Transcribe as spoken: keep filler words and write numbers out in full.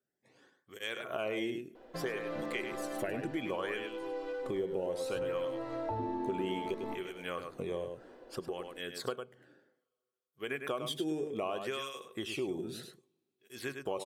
where I say, okay, it's fine to be loyal to your boss and your colleague, even your, your subordinates, but when it comes to larger issues, is it possible